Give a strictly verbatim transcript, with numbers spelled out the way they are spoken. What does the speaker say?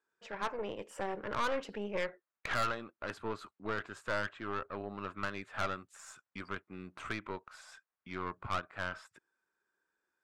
for having me. It's um, an honour to be here. Caroline, I suppose where to start, you're a woman of many talents. You've written three books, your podcast